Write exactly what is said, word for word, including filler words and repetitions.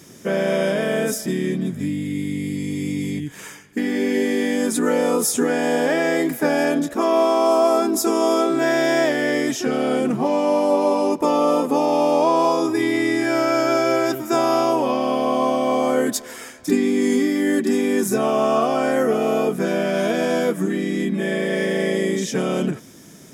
Rest in thee. Israel's strength and consolation, hope of all the earth thou art, dear desire of every nation.